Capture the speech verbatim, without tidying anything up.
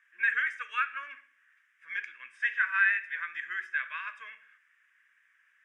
Eine höchste Ordnung vermittelt uns Sicherheit, wir haben die höchste Erwartung.